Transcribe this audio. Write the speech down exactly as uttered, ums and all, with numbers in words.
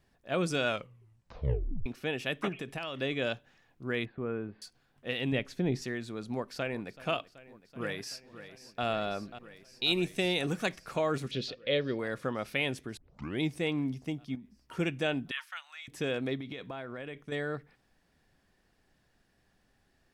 That was a finish. I think the Talladega race was, in the Xfinity Series, was more exciting than the Cup race. Um, anything, it looked like the cars were just everywhere from a fan's perspective. Anything you think you could have done differently to maybe get by Reddick there?